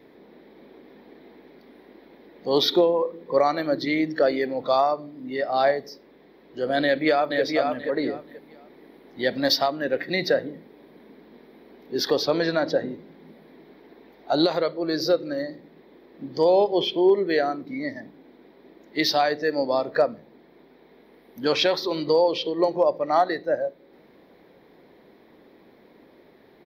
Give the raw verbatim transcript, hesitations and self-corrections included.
तो उसको कुरान मजीद का ये मुकाम, ये आयत जो मैंने अभी आपने अभी आपने पढ़ी है, ये अपने सामने रखनी चाहिए, इसको समझना चाहिए। अल्लाह रब्बुल इज़्ज़त ने दो उसूल बयान किए हैं इस आयत मुबारका में। जो शख्स उन दो उसूलों को अपना लेता है